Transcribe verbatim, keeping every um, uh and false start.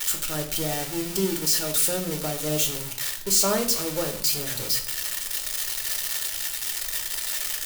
replied Pierre, who indeed was held firmly by Virginie. "Besides, I won't," he added.